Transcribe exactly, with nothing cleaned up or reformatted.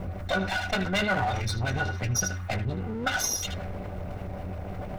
Don't have to memorize whether things are any must.